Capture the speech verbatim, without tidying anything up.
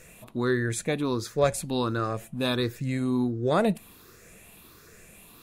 where your schedule is flexible enough that if you wanted